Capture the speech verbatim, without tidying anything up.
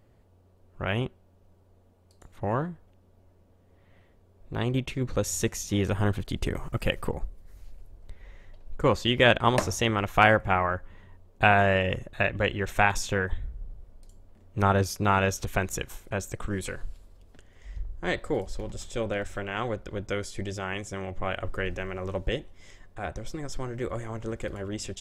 right? four. ninety-two plus sixty is one hundred fifty-two. Okay, cool. Cool, so you got almost the same amount of firepower, uh, uh, but you're faster, not as not as defensive as the cruiser. All right, cool. So we'll just chill there for now with with those two designs, and we'll probably upgrade them in a little bit. Uh, there was something else I wanted to do. Oh yeah, I wanted to look at my research